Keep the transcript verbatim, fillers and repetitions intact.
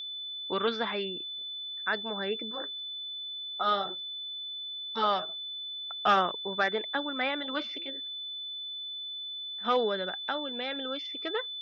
والرز هي حجمه هيكبر. اه. اه. اه، وبعدين اول ما يعمل وش كده. هو ده بقى اول ما يعمل وش كده.